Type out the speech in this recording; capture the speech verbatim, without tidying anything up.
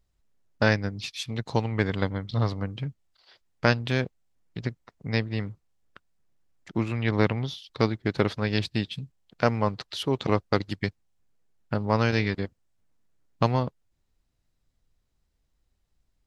Aynen işte şimdi konum belirlememiz lazım önce. Bence bir de ne bileyim uzun yıllarımız Kadıköy tarafına geçtiği için en mantıklısı o taraflar gibi. Yani bana öyle geliyor. Ama